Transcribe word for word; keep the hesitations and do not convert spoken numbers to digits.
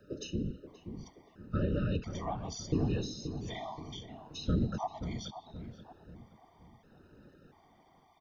I like drama series, films, some comedies.